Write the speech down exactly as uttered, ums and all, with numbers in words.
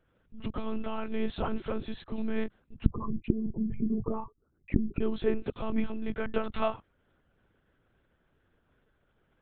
دکاندار نے San Francisco میں دکان چوروں کو نہیں روکا کیونکہ اسے انتقامی حملے کا ڈر تھا۔